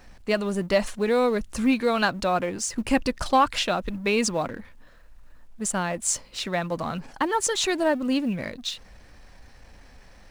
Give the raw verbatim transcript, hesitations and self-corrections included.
The other was a deaf widower with three grown-up daughters, who kept a clock shop in Bayswater. Besides, she rambled on, I'm not so sure that I believe in marriage.